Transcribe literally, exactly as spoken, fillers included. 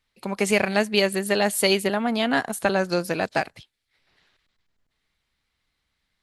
Como que cierran las vías desde las seis de la mañana hasta las dos de la tarde.